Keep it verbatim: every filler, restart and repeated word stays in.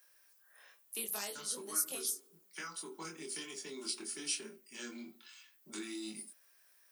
The advisors in this case... Counsel, what, if anything, was deficient in the